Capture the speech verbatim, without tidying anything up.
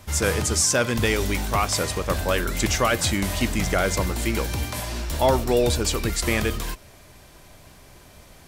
It's a, it's a seven-day-a-week process with our players to try to keep these guys on the field. Our roles have certainly expanded.